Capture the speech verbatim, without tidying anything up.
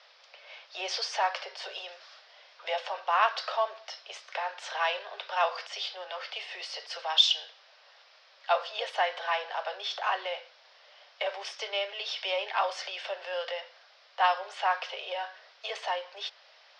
Jesus sagte zu ihm: Wer vom Bad kommt, ist ganz rein und braucht sich nur noch die Füße zu waschen. Auch ihr seid rein, aber nicht alle. Er wusste nämlich, wer ihn ausliefern würde. Darum sagte er: Ihr seid nicht